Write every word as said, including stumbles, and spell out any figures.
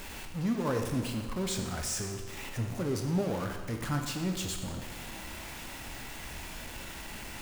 You are a thinking person, I see, and what is more, a conscientious one.